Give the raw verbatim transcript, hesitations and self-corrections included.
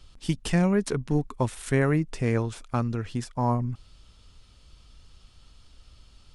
He carried a book of fairy tales under his arm.